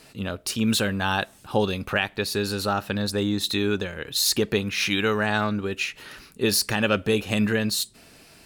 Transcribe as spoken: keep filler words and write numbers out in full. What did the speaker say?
You know, teams are not holding practices as often as they used to. They're skipping shoot around, which is kind of a big hindrance.